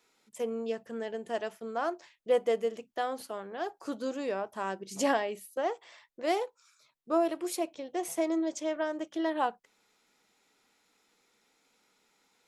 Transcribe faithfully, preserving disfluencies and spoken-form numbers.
senin yakınların tarafından reddedildikten sonra kuduruyor tabiri caizse ve böyle bu şekilde senin ve çevrendekiler hakkında